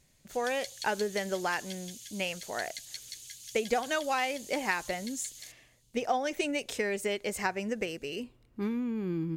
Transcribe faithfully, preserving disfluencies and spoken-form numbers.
for it other than the Latin name for it. They don't know why it happens. The only thing that cures it is having the baby. Mm.